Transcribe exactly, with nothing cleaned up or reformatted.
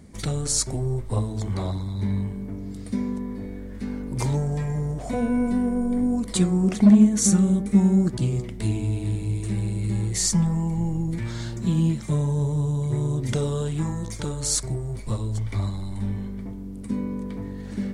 тоску полна. Глухую тюрьме заполнит песню и отдает тоску полна.